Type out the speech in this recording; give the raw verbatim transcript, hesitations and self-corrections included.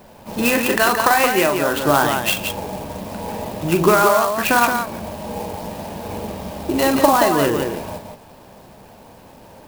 You used to go crazy over those things. Did you grow up or something? You didn't play with it.